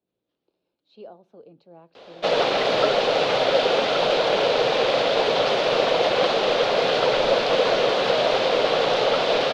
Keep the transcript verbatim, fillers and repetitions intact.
She also interacts with